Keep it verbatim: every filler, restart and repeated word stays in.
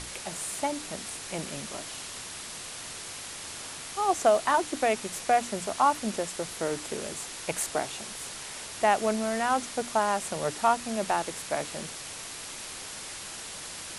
a sentence in English. Also, algebraic expressions are often just referred to as expressions. That when we're in algebra class and we're talking about expressions,